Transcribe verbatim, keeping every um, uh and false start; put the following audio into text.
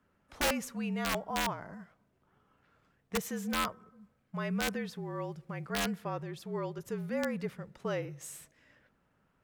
place we now are. This is not my mother's world, my grandfather's world. It's a very different place.